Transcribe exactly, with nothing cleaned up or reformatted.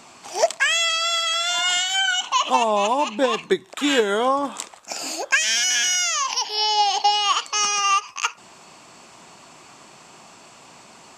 Oh, baby girl.